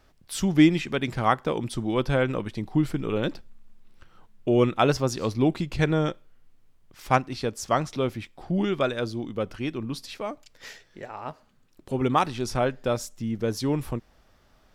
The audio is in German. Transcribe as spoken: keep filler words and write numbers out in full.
zu wenig über den Charakter, um zu beurteilen, ob ich den cool finde oder nicht. Und alles, was ich aus Loki kenne, fand ich ja zwangsläufig cool, weil er so überdreht und lustig war. Ja. Problematisch ist halt, dass die Version von